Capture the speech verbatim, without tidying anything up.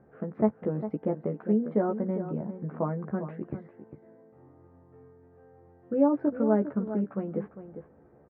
different sectors to get their dream job in India and foreign countries. We also provide complete range of